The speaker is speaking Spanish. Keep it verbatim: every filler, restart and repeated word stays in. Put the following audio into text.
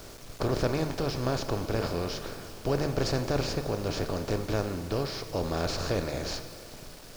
Cruzamientos más complejos pueden presentarse cuando se contemplan dos o más genes.